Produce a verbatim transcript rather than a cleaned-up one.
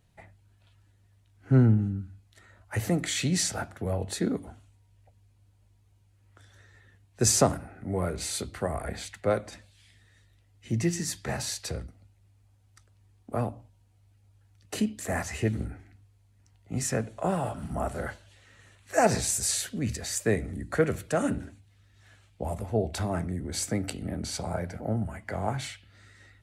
Hmm, I think she slept well too. The son was surprised, but he did his best to, well, keep that hidden. He said, "Oh, Mother, that is the sweetest thing you could have done," while the whole time he was thinking inside, "Oh my gosh,